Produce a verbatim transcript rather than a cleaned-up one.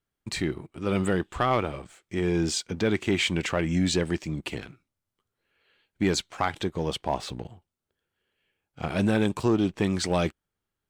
to that I'm very proud of is a dedication to try to use everything you can, be as practical as possible. Uh, and that included things like